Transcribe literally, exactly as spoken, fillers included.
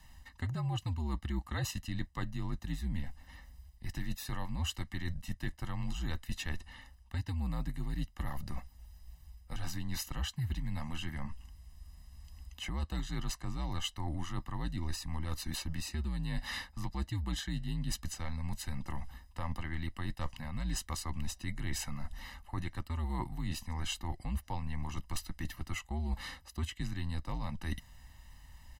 когда можно было приукрасить или подделать резюме. Это ведь все равно, что перед детектором лжи отвечать, поэтому надо говорить правду. Разве не в страшные времена мы живем? Чуа также рассказала, что уже проводила симуляцию собеседования, заплатив большие деньги специальному центру. Там провели поэтапный анализ способностей Грейсона, в ходе которого выяснилось, что он вполне может поступить в эту школу с точки зрения таланта